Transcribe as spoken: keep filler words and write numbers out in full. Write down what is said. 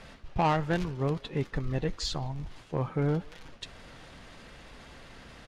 Parvin wrote a comedic song for her